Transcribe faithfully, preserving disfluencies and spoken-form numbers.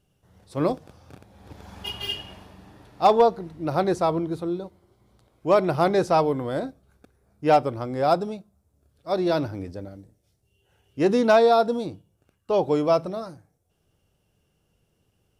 सुनो, अब वह नहाने साबुन की सुन लो। वह नहाने साबुन में या तो नहाएंगे आदमी और या नहाएंगे जनानी। यदि नहाए आदमी तो कोई बात ना है,